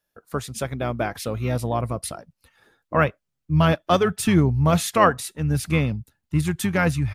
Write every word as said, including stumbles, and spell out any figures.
first and second down back, so he has a lot of upside. All right, my other two must-starts in this game. These are two guys you